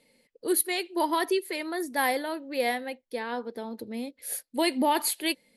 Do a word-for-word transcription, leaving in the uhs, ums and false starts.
उसमें एक बहुत ही फेमस डायलॉग भी है, मैं क्या बताऊं तुम्हें। वो एक बहुत स्ट्रिक्ट